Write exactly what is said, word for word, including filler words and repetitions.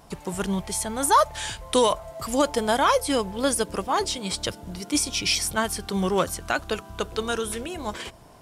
повернутися назад, то квоти на радіо були запроваджені ще в дві тисячі шістнадцятому році. Так? Тобто ми розуміємо,